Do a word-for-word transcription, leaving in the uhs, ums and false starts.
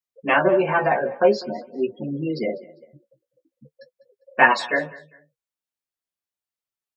Now that we have that replacement, we can use it faster,